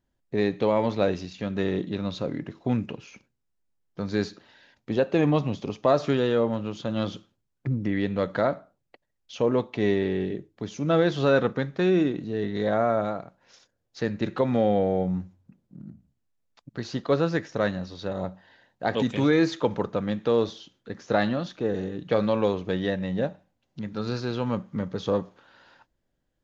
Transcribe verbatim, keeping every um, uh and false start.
eh, tomamos la decisión de irnos a vivir juntos. Entonces, pues ya tenemos nuestro espacio, ya llevamos dos años viviendo acá, solo que, pues una vez, o sea, de repente llegué a sentir como, pues sí, cosas extrañas, o sea, Ok, actitudes, comportamientos extraños que yo no los veía en ella. Y entonces eso me, me empezó